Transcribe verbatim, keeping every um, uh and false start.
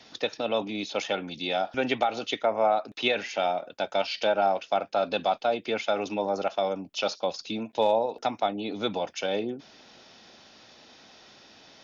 w technologii social media. Będzie bardzo ciekawa pierwsza taka szczera, otwarta debata i pierwsza rozmowa z Rafałem Trzaskowskim po kampanii wyborczej.